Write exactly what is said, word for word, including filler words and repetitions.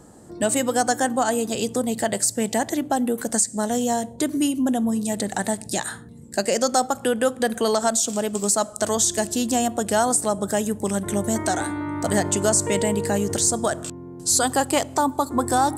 Novi mengatakan bahwa ayahnya itu nekat naik sepeda dari Bandung ke Tasikmalaya demi menemuinya dan anaknya. Kakek itu tampak duduk dan kelelahan sembari mengusap terus kakinya yang pegal setelah berkayu puluhan kilometer. Terlihat juga sepeda yang dikayu tersebut. Sang kakek tampak megah